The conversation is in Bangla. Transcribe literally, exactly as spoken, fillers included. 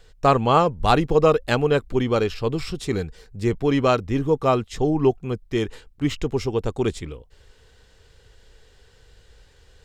তাঁর মা বারিপদার এমন এক পরিবারের সদস্য ছিলেন যে পরিবার দীর্ঘকাল ছৌ লোকনৃত্যের পৃষ্ঠপোষকতা করেছিল।